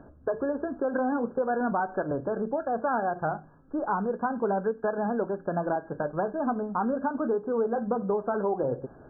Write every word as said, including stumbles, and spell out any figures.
Speculation चल रहे हैं, उसके बारे में बात कर लेते हैं। रिपोर्ट ऐसा आया था कि आमिर खान कोलैबोरेट कर रहे हैं लोकेश कनगराज के साथ। वैसे हमें आमिर खान को देखे हुए लगभग दो साल हो गए थे,